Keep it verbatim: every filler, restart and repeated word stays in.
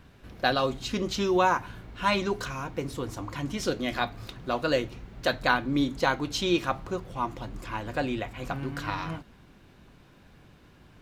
แต่เราชื่นชื่อว่าให้ลูกค้าเป็นส่วนสำคัญที่สุดไงครับเราก็เลยจัดการมีจากุชิครับเพื่อความผ่อนคลายแล้วก็รีแลกซ์ให้กับลูกค้า